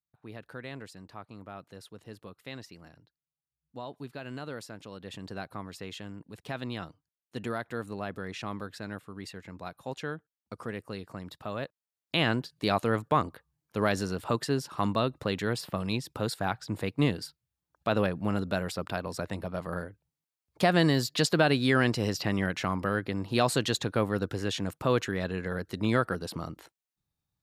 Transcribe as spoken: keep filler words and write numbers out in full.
We had Kurt Anderson talking about this with his book, Fantasyland. Well, we've got another essential addition to that conversation with Kevin Young, the director of the Library Schomburg Center for Research in Black Culture, a critically acclaimed poet, and the author of Bunk, The Rises of Hoaxes, Humbug, Plagiarists, Phonies, Post-Facts, and Fake News. By the way, one of the better subtitles I think I've ever heard. Kevin is just about a year into his tenure at Schomburg, and he also just took over the position of poetry editor at The New Yorker this month.